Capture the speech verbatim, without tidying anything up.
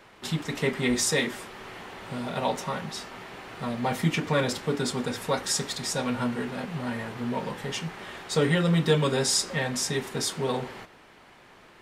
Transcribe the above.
keep the K P A safe uh, at all times. Uh, my future plan is to put this with a Flex sixty-seven hundred at my uh, remote location. So here, let me demo this and see if this will